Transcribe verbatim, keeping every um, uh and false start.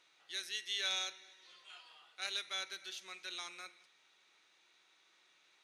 यजीदियत, अहले बैत दुश्मन ते लानत।